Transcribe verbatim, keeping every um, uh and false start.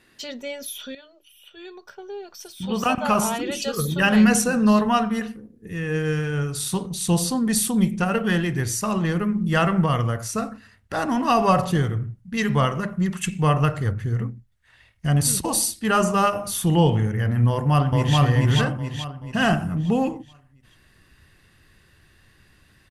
İçirdiğin suyun suyu mu kalıyor yoksa sosa Sudan da kastım ayrıca şu. su mu Yani mesela ekliyorsun? normal bir e, so- sosun bir su miktarı bellidir. Sallıyorum yarım bardaksa ben onu abartıyorum. Bir bardak, bir buçuk bardak yapıyorum. Yani Hı. sos biraz daha sulu oluyor. Yani normal bir şeye göre. He, bu